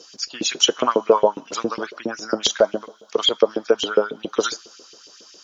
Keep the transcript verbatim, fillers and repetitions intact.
się przekonał do rządowych pieniędzy na mieszkanie, bo proszę pamiętać, że nie korzysta